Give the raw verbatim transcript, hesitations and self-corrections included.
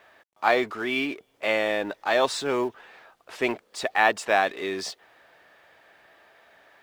I agree, and I also think to add to that is